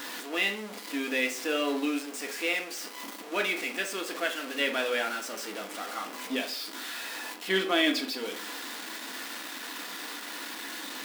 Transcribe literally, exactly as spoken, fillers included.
win? Do they still lose in six games? What do you think? This was the question of the day, by the way, on S L C Dubs dot com. Yes. Here's my answer to it.